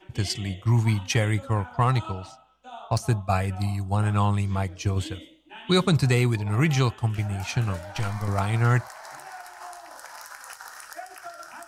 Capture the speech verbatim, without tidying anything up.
Ridiculously groovy Jericho Chronicles, hosted by the one and only Mike Joseph. We open today with an original combination of Django Reinhardt